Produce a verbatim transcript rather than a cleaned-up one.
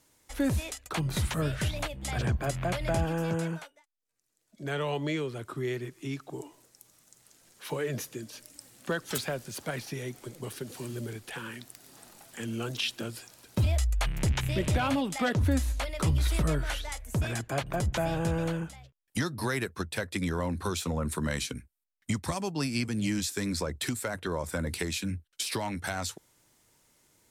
Fifth comes first. Ba-da-ba-ba-ba. Not all meals are created equal. For instance, breakfast has the spicy egg McMuffin for a limited time, and lunch doesn't. McDonald's breakfast comes first. Ba-da-ba-ba-ba. You're great at protecting your own personal information. You probably even use things like two-factor authentication, strong passwords.